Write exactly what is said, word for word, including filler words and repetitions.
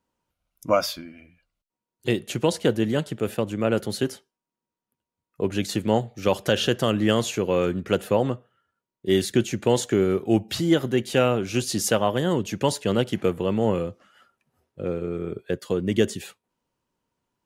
Ouais, c'est... Et tu penses qu'il y a des liens qui peuvent faire du mal à ton site ? Objectivement, genre t'achètes un lien sur euh, une plateforme, et est-ce que tu penses que au pire des cas, juste il sert à rien, ou tu penses qu'il y en a qui peuvent vraiment euh, euh, être négatifs ?